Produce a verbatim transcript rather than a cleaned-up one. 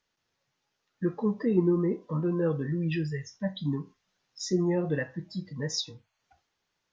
Le comté est nommé en l'honneur de Louis-Joseph Papineau, seigneur de la Petite-Nation.